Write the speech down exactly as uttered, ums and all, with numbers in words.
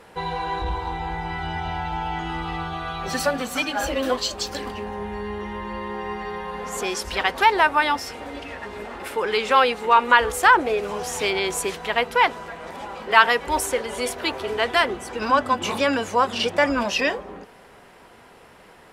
Ce sont des élixirs énergétiques. C'est spirituel la voyance. Il faut, les gens ils voient mal ça, mais c'est spirituel. La réponse, c'est les esprits qui la donnent. Parce que moi, quand tu viens me voir, j'étale mon jeu.